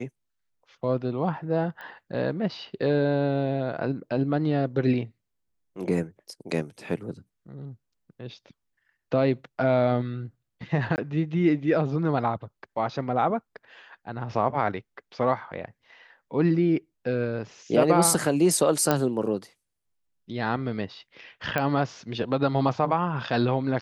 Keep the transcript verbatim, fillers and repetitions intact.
فاضل واحدة. آه ماشي. آه أل- ألمانيا، برلين. جامد جامد، حلو ده. مم، قشطة. طيب. آم دي دي دي أظن ملعبك، وعشان ملعبك أنا هصعبها عليك بصراحة يعني. قول لي آه يعني بص، سبع. خليه سؤال سهل المرة دي. يا عم ماشي. خمس، مش بدل ما هما سبعة هخليهم لك